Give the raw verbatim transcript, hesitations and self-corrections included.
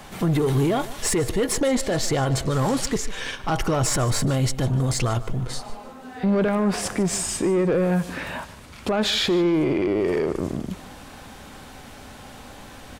Un jūlijā sietspiedes meistars Jānis Muravskis atklās savus meistaru noslēpumus. Muravskis ir plaši